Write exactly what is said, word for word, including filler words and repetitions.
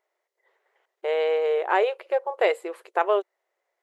É, aí o que que acontece? Eu estava